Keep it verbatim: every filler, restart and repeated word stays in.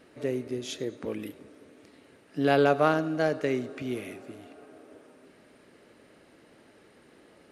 dei discepoli, la lavanda dei piedi.